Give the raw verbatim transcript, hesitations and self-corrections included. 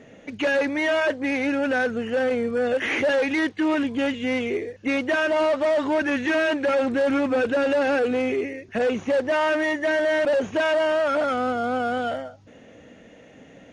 كيميات بيلون از غيمة خيلي طول جشي ديدان آقا خود جن داغدر رو بدلالی هی صدا میزنه به سرم